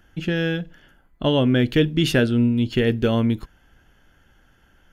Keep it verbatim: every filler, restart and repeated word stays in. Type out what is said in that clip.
که آقا مرکل بیش از اونی که ادعا میکنه